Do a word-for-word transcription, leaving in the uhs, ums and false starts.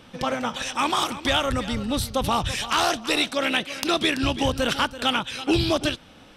পারে না আমার প্যারা নবী মুস্তাফা আর দেরি করে নাই নবীর নবুয়তের হাতখানা উম্মতের